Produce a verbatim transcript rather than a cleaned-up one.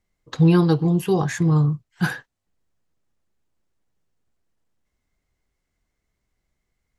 同样的工作是吗？